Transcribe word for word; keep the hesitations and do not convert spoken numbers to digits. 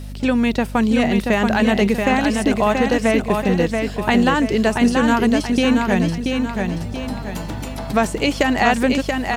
Kilometer von hier Kilometer entfernt von hier einer der gefährlichsten, der gefährlichsten Orte der Welt befindet. Ein Land, in das Missionare nicht gehen können. Was ich an Advent